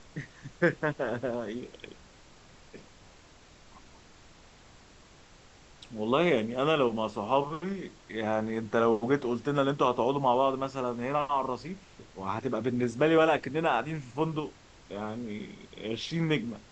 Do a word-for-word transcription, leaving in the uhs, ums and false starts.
والله يعني انا لو مع صحابي، يعني انت لو جيت قلت لنا ان انتوا هتقعدوا مع بعض مثلا هنا على الرصيف، وهتبقى بالنسبه لي ولا كأننا قاعدين في فندق يعني عشرين نجمه.